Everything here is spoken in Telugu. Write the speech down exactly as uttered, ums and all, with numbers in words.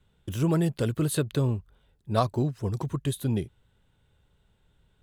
గిర్రుమనే తలుపుల శబ్దం నాకు వణుకు పుట్టిస్తుంది.